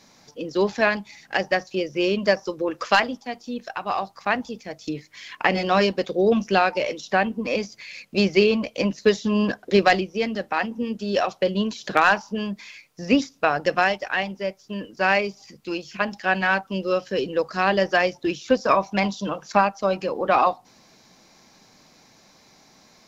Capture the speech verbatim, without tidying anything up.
Insofern, als dass wir sehen, dass sowohl qualitativ, aber auch quantitativ eine neue Bedrohungslage entstanden ist. Wir sehen inzwischen rivalisierende Banden, die auf Berlins Straßen sichtbar Gewalt einsetzen, sei es durch Handgranatenwürfe in Lokale, sei es durch Schüsse auf Menschen und Fahrzeuge oder auch